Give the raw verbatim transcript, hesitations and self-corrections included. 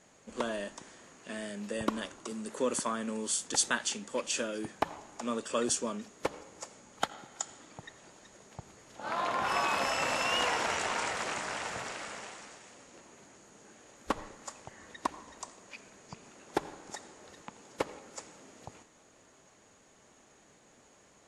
player, and then in the quarterfinals dispatching Pocho, another close one.